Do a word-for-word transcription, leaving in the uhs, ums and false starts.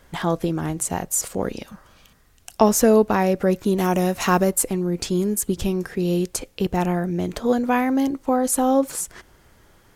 healthy mindsets for you. Also, by breaking out of habits and routines, we can create a better mental environment for ourselves.